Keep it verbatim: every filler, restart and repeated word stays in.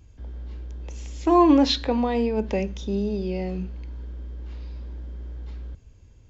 солнышко мое такие